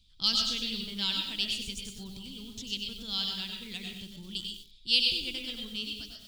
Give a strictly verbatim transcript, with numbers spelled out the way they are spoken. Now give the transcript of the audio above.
ஆஸ்திரேலியாவுடனான கடைசி டெஸ்ட் போட்டியில் நூற்றி எண்பத்தி ஆறு ரன்கள் அடித்த கோலி எட்டு இடங்கள் முன்னேறி